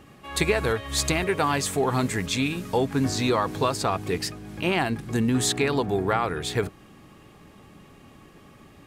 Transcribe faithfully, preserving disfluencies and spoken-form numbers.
Together, standardized four hundred G, OpenZR Plus optics, and the new scalable routers have